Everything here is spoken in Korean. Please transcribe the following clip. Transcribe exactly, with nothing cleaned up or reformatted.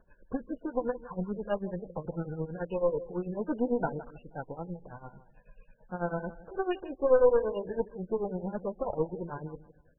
불빛을 보면 정부가 굉장히 어른하게 보이면서 눈이 많이 부시다고 합니다. 아, 스크롤 시절을 부종하셔서 얼굴이 많이